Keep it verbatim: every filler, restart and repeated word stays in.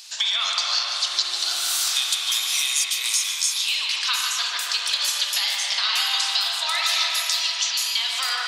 me out. And to win his cases. You concocted some ridiculous defense, and I almost fell for it. The team should never